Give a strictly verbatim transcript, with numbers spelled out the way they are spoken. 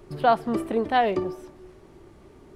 Nos próximos trinta anos.